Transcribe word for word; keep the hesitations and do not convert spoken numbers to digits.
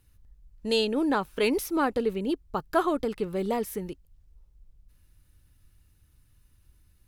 నేను నా ఫ్రెండ్స్ మాటలు విని పక్క హోటల్కి వెళ్లాల్సింది.